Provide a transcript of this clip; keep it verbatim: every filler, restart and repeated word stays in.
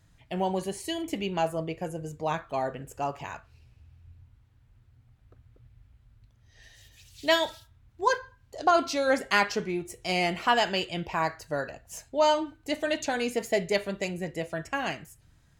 and one was assumed to be Muslim because of his black garb and skull cap. Now, what about jurors' attributes and how that may impact verdicts? Well, different attorneys have said different things at different times.